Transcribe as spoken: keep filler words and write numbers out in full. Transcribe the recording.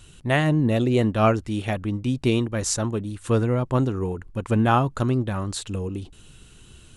Nan, Nellie, and Dorothy had been detained by somebody further up on the road, but were now coming down slowly.